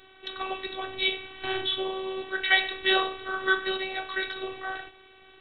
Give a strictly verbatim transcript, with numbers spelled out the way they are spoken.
come up with one game. So we're trying to build, or we're building a curriculum or